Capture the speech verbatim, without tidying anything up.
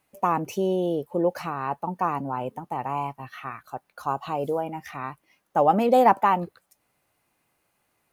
ตามที่คุณลูกค้าต้องการไว้ตั้งแต่แรกอะค่ะขอขออภัยด้วยนะคะแต่ว่าไม่ได้รับการ